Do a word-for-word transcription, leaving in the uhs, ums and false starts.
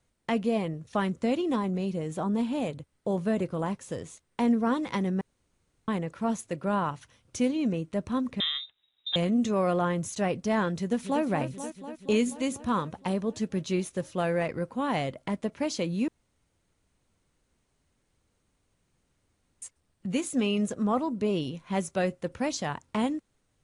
Again, find thirty-nine meters on the head, or vertical axis, and run an imaginary line across the graph till you meet the pump curve. Then draw a line straight down to the flow rate. Is this pump able to produce the flow rate required at the pressure you... This means Model B has both the pressure and